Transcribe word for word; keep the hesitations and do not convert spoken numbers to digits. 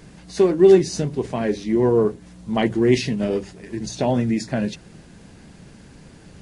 So it really simplifies your migration of installing these kind of